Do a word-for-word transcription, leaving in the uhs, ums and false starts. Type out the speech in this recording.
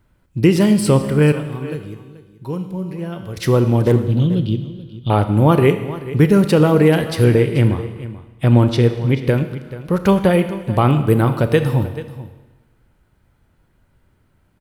ᱰᱤᱡᱟᱭᱤᱱ ᱥᱚᱯᱷᱴᱣᱭᱟᱨ ᱟᱢ ᱞᱟᱹᱜᱤᱫ ᱜᱚᱱᱯᱚᱱ ᱨᱮᱭᱟᱜ ᱵᱷᱟᱨᱪᱩᱟᱞ ᱢᱚᱰᱮᱞ ᱵᱮᱱᱟᱣ ᱞᱟᱹᱜᱤᱫ ᱟᱨ ᱱᱚᱣᱟ ᱨᱮ ᱵᱤᱰᱟᱹᱣ ᱪᱟᱞᱟᱣ ᱨᱮᱭᱟᱜ ᱪᱷᱟᱹᱲ ᱮ ᱮᱢᱟ, ᱮᱢᱚᱱ ᱪᱮᱫ ᱢᱤᱫᱴᱟᱝ ᱯᱨᱳᱴᱳᱴᱟᱭᱤᱯ ᱵᱟᱝ ᱵᱮᱱᱟᱣ ᱠᱟᱛᱮᱫ ᱦᱚᱸ᱾